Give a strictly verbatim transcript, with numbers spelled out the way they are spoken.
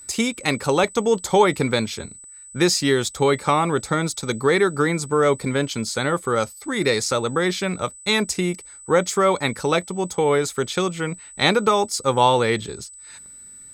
Teak and Collectible Toy Convention. This year's ToyCon returns to the Greater Greensboro Convention Center for a three-day celebration of antique, retro, and collectible toys for children and adults of all ages.